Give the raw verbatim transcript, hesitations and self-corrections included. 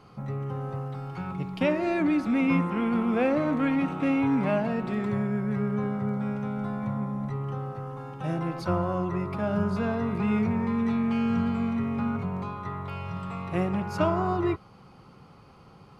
It carries me through everything I do, and it's all because of you, and it's all because